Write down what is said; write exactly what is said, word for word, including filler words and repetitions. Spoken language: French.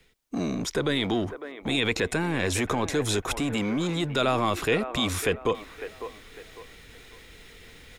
Hmm, c'était bien beau. Mais avec le temps, à ce compte-là vous a coûté des milliers de dollars en frais, puis vous faites pas.